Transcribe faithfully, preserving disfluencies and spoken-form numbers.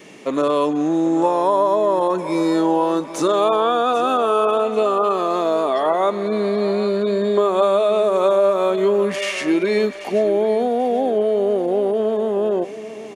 الله وتعالى عما يشركون.